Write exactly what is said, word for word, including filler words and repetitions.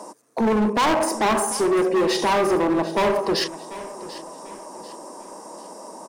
Cun paucs pass sun els pia staus avon la porta